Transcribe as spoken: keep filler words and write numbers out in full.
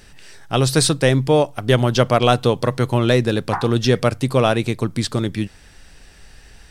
Allo stesso tempo abbiamo già parlato proprio con lei delle patologie particolari che colpiscono i più